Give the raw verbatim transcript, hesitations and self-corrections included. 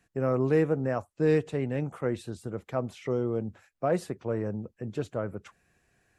you know, eleven, now thirteen increases that have come through and basically in, in just over